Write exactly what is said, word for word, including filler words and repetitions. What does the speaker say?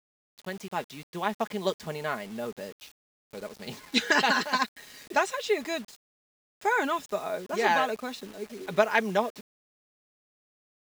twenty-five. Do you, do I fucking look twenty-nine? No, bitch. So that was me. That's actually a good... Fair enough, though. That's yeah. a valid question, though. But I'm not...